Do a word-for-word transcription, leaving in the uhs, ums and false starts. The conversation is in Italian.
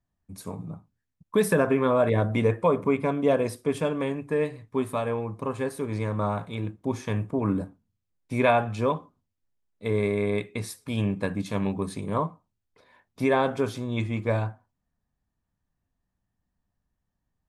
insomma. Questa è la prima variabile, poi puoi cambiare specialmente, puoi fare un processo che si chiama il push and pull, tiraggio e, e spinta, diciamo così, no? Tiraggio significa